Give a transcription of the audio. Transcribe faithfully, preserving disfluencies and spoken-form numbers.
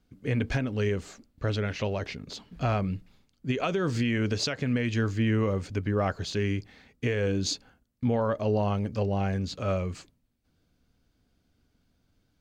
independently of presidential elections. Um, the other view, the second major view of the bureaucracy, is more along the lines of